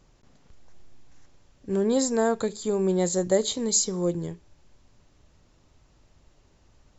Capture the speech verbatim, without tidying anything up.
ну не знаю какие у меня задачи на сегодня